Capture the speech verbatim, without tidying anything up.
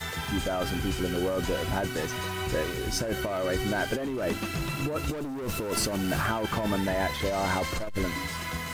few thousand people in the world that have had this. They're so far away from that. But anyway, what, what are your thoughts on how common they actually are, how prevalent